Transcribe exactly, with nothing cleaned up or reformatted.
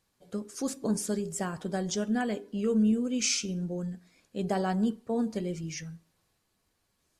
Fu sponsorizzato dal giornale Yomiuri Shimbun e dalla Nippon Television.